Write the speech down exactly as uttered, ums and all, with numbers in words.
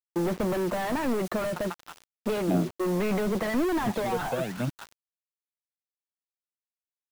जैसे बनता है ना थोड़ा सा ये वीडियो की तरह नहीं बनाते हैं